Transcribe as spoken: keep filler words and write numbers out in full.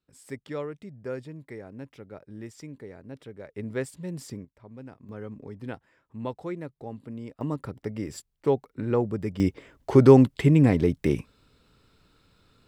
Security dozen ꯀꯌꯥ ꯅꯠꯇ꯭ꯔꯒ ꯂꯤꯁꯤꯡ ꯀꯌꯥ ꯅꯠꯇ꯭ꯔꯒ ꯏꯟꯚꯦꯁꯠꯃꯦꯟꯠꯁꯤꯡ ꯊꯝꯕꯅ ꯃꯔꯝ ꯑꯣꯏꯗꯨꯅ ꯃꯈꯣꯏꯅ ꯀꯝꯄꯅꯤ ꯑꯃꯈꯛꯇꯒꯤ ꯁ꯭ꯇꯣꯛ ꯂꯧꯕꯗꯒꯤ ꯈꯨꯗꯣꯡꯊꯤꯅꯤꯡꯉꯥꯏ ꯂꯩꯇꯦ꯫